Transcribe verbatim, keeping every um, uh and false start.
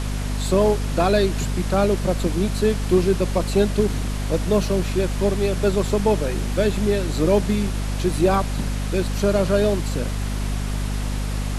Są dalej w szpitalu pracownicy, którzy do pacjentów odnoszą się w formie bezosobowej. Weźmie, zrobi czy zjadł. To jest przerażające.